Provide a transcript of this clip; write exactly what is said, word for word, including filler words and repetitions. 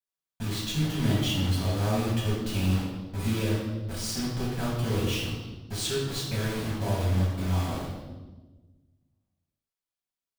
These two dimensions allow you to obtain, via a simple calculation, the surface area and volume of the model.